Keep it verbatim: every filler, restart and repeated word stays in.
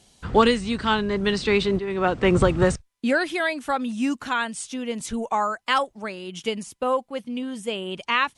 What is UConn administration doing about things like this? You're hearing from UConn students who are outraged and spoke with NewsAid after